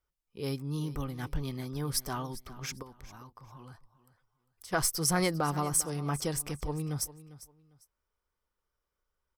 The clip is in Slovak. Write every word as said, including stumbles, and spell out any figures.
Jej dní boli naplnené neustálou túžbou po alkohole. Často zanedbávala svoje materské povinnosti.